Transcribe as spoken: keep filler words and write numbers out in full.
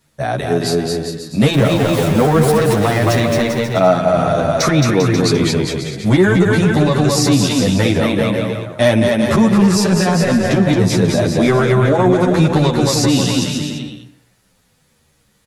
That is NATO, North Atlantic uh, Treaty Organization. We're the people of the sea in NATO. And, and Putin said that, and Dugin said that. We are at war with the people of the sea.